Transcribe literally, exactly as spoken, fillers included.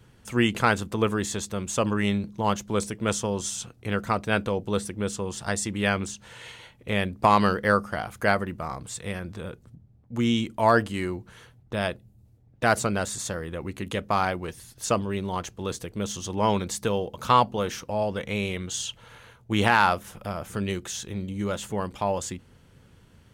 three kinds of delivery systems: submarine launched ballistic missiles, intercontinental ballistic missiles, I C B Ms, and bomber aircraft, gravity bombs. And uh, we argue that that's unnecessary, that we could get by with submarine launched ballistic missiles alone and still accomplish all the aims we have uh, for nukes in U S foreign policy.